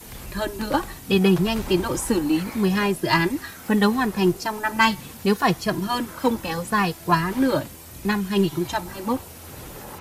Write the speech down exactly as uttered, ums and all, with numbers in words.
hơn nữa để đẩy nhanh tiến độ xử lý mười hai dự án, phấn đấu hoàn thành trong năm nay, nếu phải chậm hơn không kéo dài quá nửa năm hai nghìn không trăm hai mươi mốt.